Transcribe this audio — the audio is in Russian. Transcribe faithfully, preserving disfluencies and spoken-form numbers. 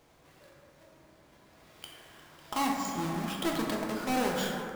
Ася, ну что ты такой хороший?